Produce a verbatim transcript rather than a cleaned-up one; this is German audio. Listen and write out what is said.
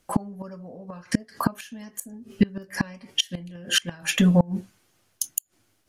Kung wurde beobachtet Kopfschmerzen, Übelkeit, Schwindel, Schlafstörungen.